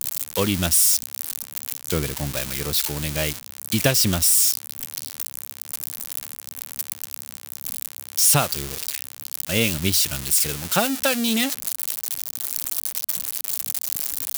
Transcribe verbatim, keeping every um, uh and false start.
おります。というわけで今回もよろしくお願いいたします。さあ、ということで、まあ、映画ウィッシュなんですけれども、簡単にね、